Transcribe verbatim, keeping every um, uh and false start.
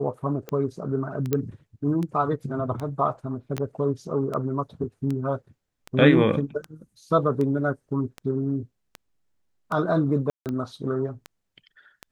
وافهمه كويس قبل ما اقدم. وانت عارفني انا بحب افهم الحاجه كويس قوي قبل ما ادخل فيها. ويمكن ايوه. ده السبب ان انا كنت قلقان جدا من المسؤوليه.